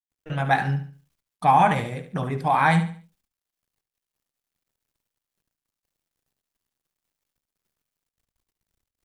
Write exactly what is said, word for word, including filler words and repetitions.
mà bạn có để đổi điện thoại.